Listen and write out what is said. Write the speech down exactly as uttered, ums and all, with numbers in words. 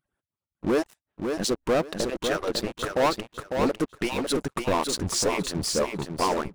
With, with his abrupt agility, Clark caught the beams of the cross and saved himself from falling.